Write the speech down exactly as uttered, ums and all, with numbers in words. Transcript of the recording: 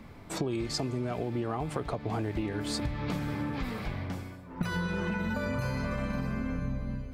Hopefully something that will be around for a couple hundred years.